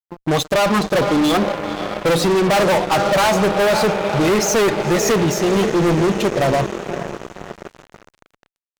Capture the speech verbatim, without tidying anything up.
mostrar nuestra opinión, pero sin embargo, atrás de todo eso, de ese, de ese diseño, hubo mucho trabajo.